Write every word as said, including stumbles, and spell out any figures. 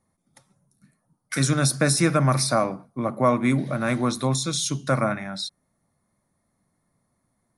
És una espècie demersal, la qual viu en aigües dolces subterrànies.